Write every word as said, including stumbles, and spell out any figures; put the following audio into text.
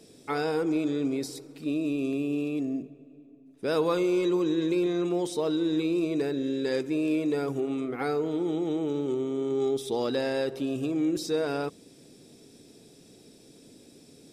طعام المسكين فويل للمصلين الذين هم عن صلاتهم ساهون